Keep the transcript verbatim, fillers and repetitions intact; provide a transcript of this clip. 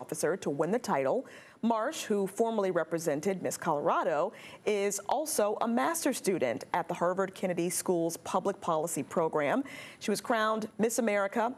officer to win the title. Marsh, who formerly represented Miss Colorado, is also a master's student at the Harvard Kennedy School's Public Policy program. She was crowned Miss America